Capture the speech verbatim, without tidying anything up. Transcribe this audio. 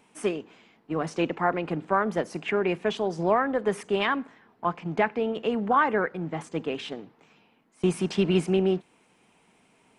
The U S State Department confirms that security officials learned of the scam while conducting a wider investigation. C C T V's Mimi